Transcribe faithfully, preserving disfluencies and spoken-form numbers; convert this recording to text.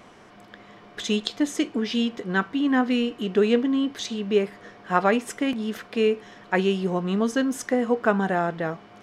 Přijďte si užít napínavý i dojemný příběh havajské dívky a jejího mimozemského kamaráda.